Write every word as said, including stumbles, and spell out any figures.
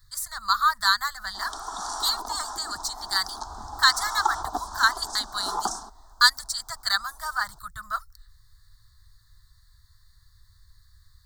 చేసిన మహాదానాల వల్ల కీర్తి అయితే వచ్చింది గాని ఖజానా మట్టుకు ఖాళీ అయిపోయింది. అందుచేత క్రమంగా వారి కుటుంబం